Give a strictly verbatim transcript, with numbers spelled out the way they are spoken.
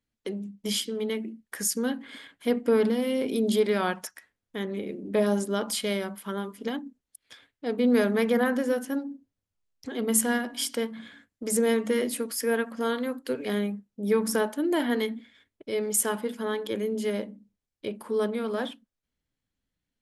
Dişil mine kısmı hep böyle inceliyor artık. Yani beyazlat şey yap falan filan. Ya bilmiyorum. Ben genelde zaten e, mesela işte bizim evde çok sigara kullanan yoktur. Yani yok zaten de hani e, misafir falan gelince e, kullanıyorlar.